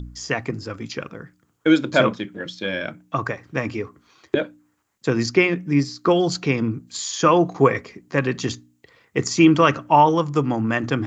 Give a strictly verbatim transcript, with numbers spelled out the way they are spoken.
seconds of each other. It was the penalty so, first. Yeah, yeah. Okay, thank you. Yep. So these game, these goals came so quick that it just, it seemed like all of the momentum